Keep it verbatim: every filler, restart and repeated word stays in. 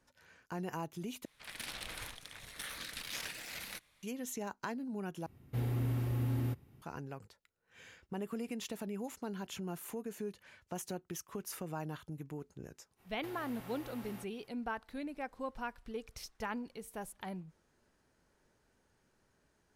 Eine Art Licht. Jedes Jahr einen Monat lang anlockt. Meine Kollegin Stefanie Hofmann hat schon mal vorgefühlt, was dort bis kurz vor Weihnachten geboten wird. Wenn man rund um den See im Bad Königer Kurpark blickt, dann ist das ein